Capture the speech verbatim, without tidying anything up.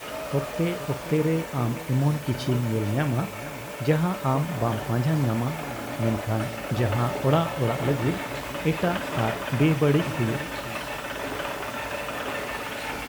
ᱚᱠᱛᱮ ᱚᱠᱛᱮ ᱨᱮ ᱟᱢ ᱮᱢᱚᱱ ᱠᱤᱪᱷᱤᱢ ᱧᱮᱞ ᱧᱟᱢᱟ ᱡᱟᱦᱟᱸ ᱟᱢ ᱵᱟᱢ ᱯᱟᱸᱡᱟ ᱧᱟᱢᱟ, ᱢᱮᱱᱠᱷᱟᱱ ᱡᱟᱦᱟᱸ ᱚᱲᱟᱜ ᱚᱲᱟᱜ ᱞᱟᱹᱜᱤᱫ ᱮᱴᱟᱜ ᱟᱨ ᱵᱮᱵᱟᱹᱲᱤᱡ ᱦᱩᱭᱩᱜ᱾